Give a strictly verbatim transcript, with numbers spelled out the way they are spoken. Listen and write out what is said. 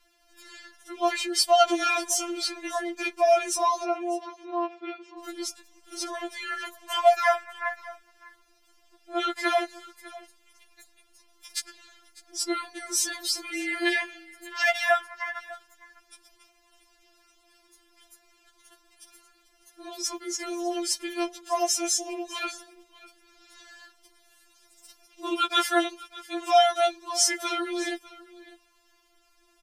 Watch your spot to the outside, so we already dead bodies all that I'm over. Just around the earth. Okay. It's gonna be the same thing here. Something's gonna want to speed up the process a little bit. A little bit different environment. We'll see if that really